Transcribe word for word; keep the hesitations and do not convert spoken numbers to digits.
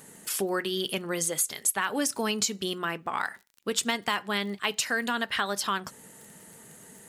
forty in resistance. That was going to be my bar, which meant that when I turned on a Peloton